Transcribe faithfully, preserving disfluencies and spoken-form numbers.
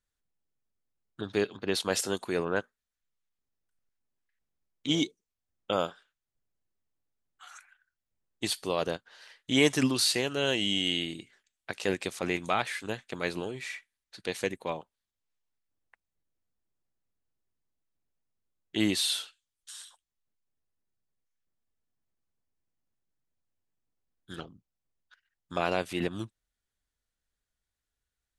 Um pe- um preço mais tranquilo, né? E, ah, explora. E entre Lucena e aquele que eu falei embaixo, né? Que é mais longe, você prefere qual? Isso. Não. Maravilha. Mu-